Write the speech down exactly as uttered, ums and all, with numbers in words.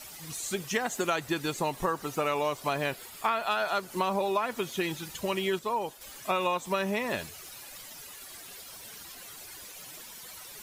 suggest that I did this on purpose, that I lost my hand. I, I, I my whole life has changed. At twenty years old, I lost my hand.